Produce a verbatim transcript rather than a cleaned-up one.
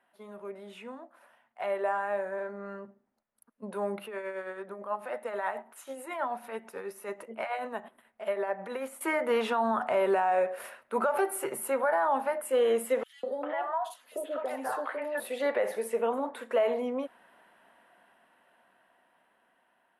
qui est une religion. Elle a euh, donc, euh, donc en fait, elle a attisé en fait cette haine. Elle a blessé des gens. Elle a donc en fait, c'est voilà, en fait, c'est c'est vraiment ce sujet parce que c'est vraiment toute la limite.